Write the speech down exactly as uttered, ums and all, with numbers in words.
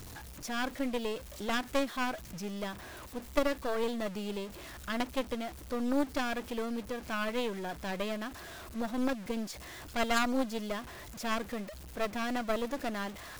ജാർഖണ്ഡിലെ ലാത്തേഹാർ ജില്ല ഉത്തര കോയൽ നദിയിലെ അണക്കെട്ടിന് തൊണ്ണൂറ്റാറ് കിലോമീറ്റർ താഴെയുള്ള തടയണ മുഹമ്മദ് ഗഞ്ച്, പലാമു ജില്ല, ജാർഖണ്ഡ് പ്രധാന വലുത് കനാൽ